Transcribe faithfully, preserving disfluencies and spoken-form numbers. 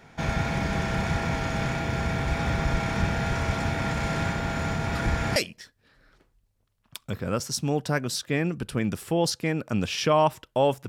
Eight. Okay, that's the small tag of skin between the foreskin and the shaft of the